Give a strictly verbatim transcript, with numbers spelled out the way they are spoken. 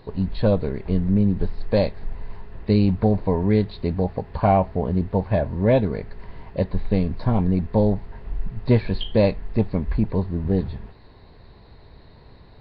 each other in many respects. They both are rich, they both are powerful, and they both have rhetoric at the same time, and they both disrespect different people's religions.